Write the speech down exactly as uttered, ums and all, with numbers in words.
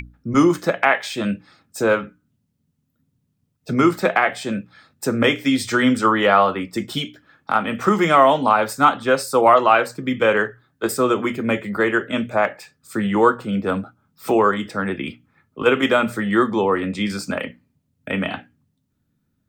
move to action to to move to action to make these dreams a reality, to keep um, improving our own lives, not just so our lives could be better, but so that we can make a greater impact for your kingdom for eternity. Let it be done for your glory in Jesus' name. Amen.